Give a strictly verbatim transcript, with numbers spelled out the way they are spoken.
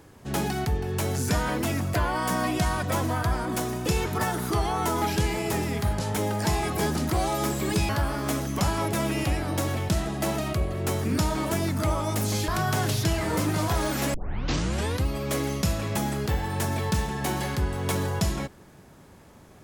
Заметая дома и прохожих, этот год мне подарил Новый год чаши умножить.